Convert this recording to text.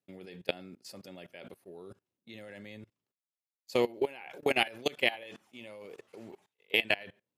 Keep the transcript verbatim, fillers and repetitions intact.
where they've done something like that before. You know what I mean? So when I when I look at it, you know, and I